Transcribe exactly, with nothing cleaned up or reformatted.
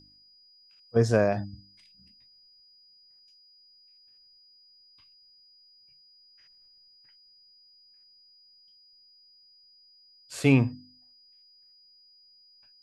Pois é. Sim.